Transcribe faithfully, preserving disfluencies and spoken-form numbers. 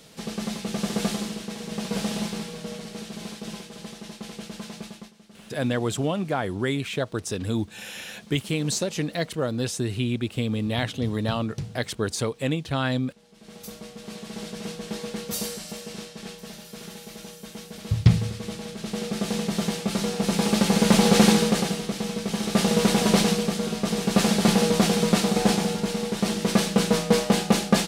And there was one guy, Ray Shepherdson, who became such an expert on this that he became a nationally renowned expert. So anytime